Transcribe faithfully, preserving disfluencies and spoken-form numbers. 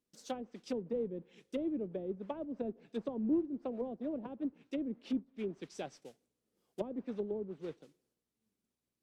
tries to kill David. David obeys. The Bible says that Saul moves him somewhere else. You know what happened? David keeps being successful. Why? Because the Lord was with him.